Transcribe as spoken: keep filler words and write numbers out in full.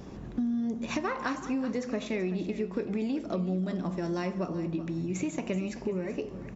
Mm, have I asked you this question already? If you could relive a moment of your life, what would it be? You say secondary school, right?